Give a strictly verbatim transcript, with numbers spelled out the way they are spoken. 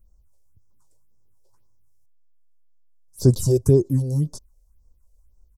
Ce qui était unique